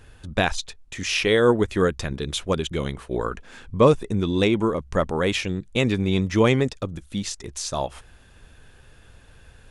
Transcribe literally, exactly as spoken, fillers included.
Best to share with your attendants what is going forward, both in the labor of preparation and in the enjoyment of the feast itself.